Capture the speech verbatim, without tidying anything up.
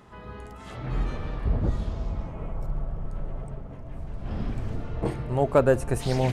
Ну-ка, дайте-ка сниму.